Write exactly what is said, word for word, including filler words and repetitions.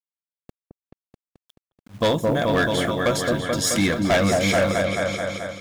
Both networks requested to see a pilot show.